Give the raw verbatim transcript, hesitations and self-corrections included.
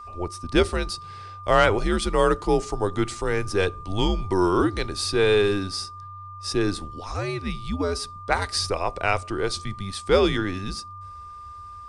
What's the difference? All right, well, here's an article from our good friends at Bloomberg, and it says, says why the U S backstop after S V B's failure is